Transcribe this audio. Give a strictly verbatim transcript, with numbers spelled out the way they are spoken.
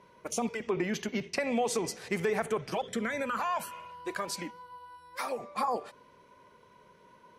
But some people, they used to eat ten morsels. If they have to drop to nine and a half, they can't sleep. How? How?